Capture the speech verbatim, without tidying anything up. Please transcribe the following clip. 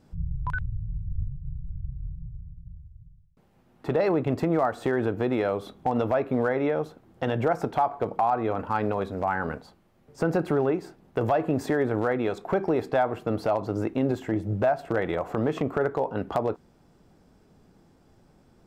Today we continue our series of videos on the Viking radios and address the topic of audio in high noise environments. Since its release, the Viking series of radios quickly established themselves as the industry's best radio for mission critical and public